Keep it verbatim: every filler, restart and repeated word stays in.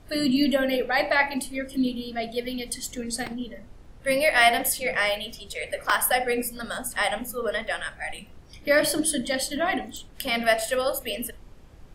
food you donate right back into your community by giving it to students that need it. Bring your items to your I N E teacher. The class that brings in the most items will win a donut party. Here are some suggested items. Canned vegetables, beans,